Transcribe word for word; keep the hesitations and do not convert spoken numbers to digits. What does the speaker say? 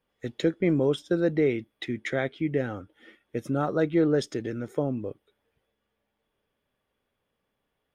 It took me most of the day to track you down. It's not like you're listed in the phone book.